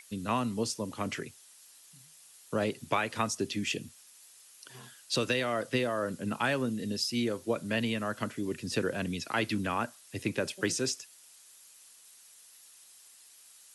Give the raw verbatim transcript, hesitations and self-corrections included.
a non-Muslim country, right, by constitution. So they are they are an island in a sea of what many in our country would consider enemies. I do not. I think that's racist.